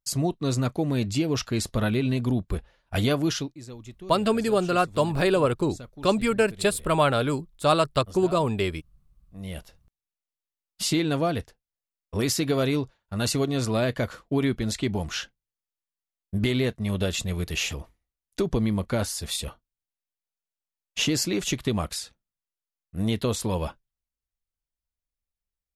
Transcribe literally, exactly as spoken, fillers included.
смутно знакомая девушка из параллельной группы, а я вышел из аудитории. పంతొమ్మిది వందల తొంభైల వరకు కంప్యూటర్ చెస్ ప్రమాణాలు చాలా తక్కువగా ఉండేవి. Нет. Сильно валит. Лысый говорил, она сегодня злая, как урюпинский бомж. Билет неудачный вытащил. Тупо мимо кассы все. Счастливчик ты, Макс. Не то слово.